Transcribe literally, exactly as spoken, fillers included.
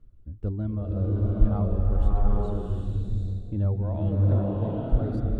dilemma of power versus purpose. You know, we're all kind of in a place